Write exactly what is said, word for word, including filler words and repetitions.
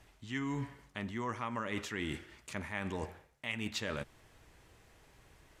You and your Hammer A three can handle any challenge.